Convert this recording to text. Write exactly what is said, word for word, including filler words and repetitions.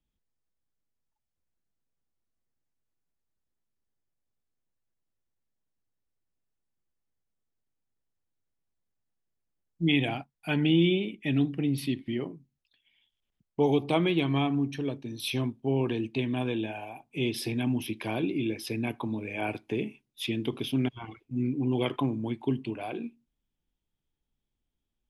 Mira, a mí en un principio Bogotá me llamaba mucho la atención por el tema de la escena musical y la escena como de arte. Siento que es una- un, un lugar como muy cultural.